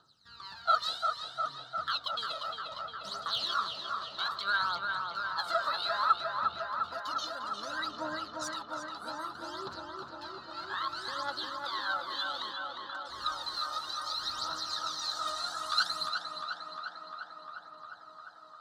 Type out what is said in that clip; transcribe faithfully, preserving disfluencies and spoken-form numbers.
I can do this. After all, a superhero. But you should have married boy, boy, boy, boy, boy, boy. I feel like